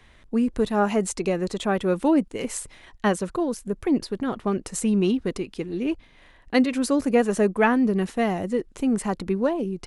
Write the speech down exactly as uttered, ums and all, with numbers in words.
We put our heads together to try to avoid this, as of course the prince would not want to see me particularly, and it was altogether so grand an affair that things had to be weighed.